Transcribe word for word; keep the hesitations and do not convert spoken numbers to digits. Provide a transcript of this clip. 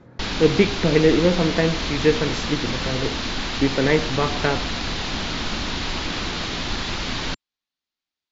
A big toilet, you know, sometimes you just want to sleep in the toilet with a nice bathtub.